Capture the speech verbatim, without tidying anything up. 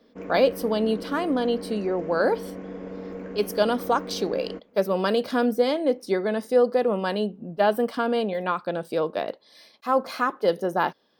right? So when you tie money to your worth, it's going to fluctuate, because when money comes in, it's you're going to feel good. When money doesn't come in, you're not going to feel good. How captive does that